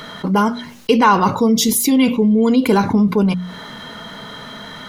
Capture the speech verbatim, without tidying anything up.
e dava concessioni ai comuni che la componevano.